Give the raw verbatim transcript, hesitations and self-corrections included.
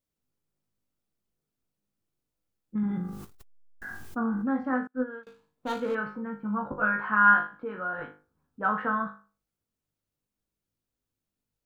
嗯，嗯，那下次小姐有新的情况，或者她这个疗伤